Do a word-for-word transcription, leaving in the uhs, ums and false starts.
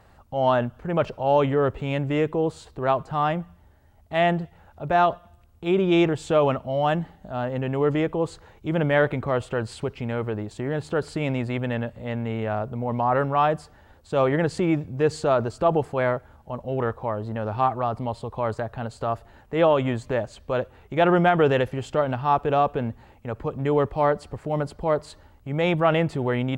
on pretty much all European vehicles throughout time, and about eighty-eight or so and on uh, into newer vehicles, even American cars started switching over these. So you're going to start seeing these even in, in the, uh, the more modern rides. So you're going to see this, uh, this double flare on older cars, you know, the hot rods, muscle cars, that kind of stuff. They all use this. But you got to remember that if you're starting to hop it up and, you know, put newer parts, performance parts, you may run into where you need